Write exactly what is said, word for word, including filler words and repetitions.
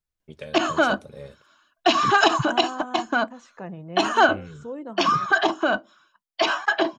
みたいな感じだったね。ああ、確かにね。うん。そういうの初めて